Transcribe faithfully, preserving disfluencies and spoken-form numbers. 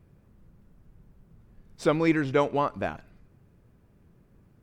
Some leaders don't want that.